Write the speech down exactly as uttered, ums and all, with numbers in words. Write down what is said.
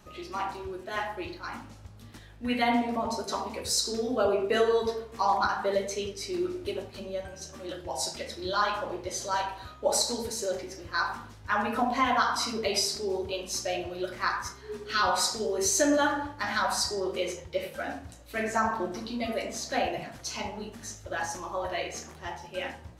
which might do with their free time. We then move on to the topic of school, where we build on that ability to give opinions, and we look at what subjects we like, what we dislike, what school facilities we have, and we compare that to a school in Spain. We look at how school is similar and how school is different. For example, did you know that in Spain they have ten weeks for their summer holidays compared to here?